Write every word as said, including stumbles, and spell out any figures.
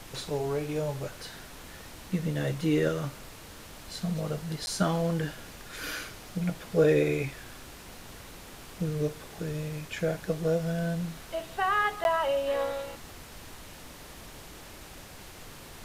this little radio, but give you an idea somewhat of the sound. I'm gonna play. We will play track eleven. If I die young.